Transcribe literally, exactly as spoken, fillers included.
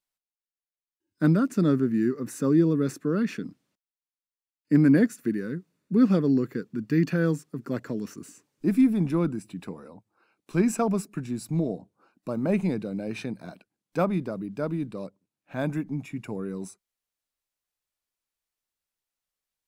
And that's an overview of cellular respiration. In the next video, we'll have a look at the details of glycolysis. If you've enjoyed this tutorial, please help us produce more by making a donation at w w w dot handwritten tutorials dot com.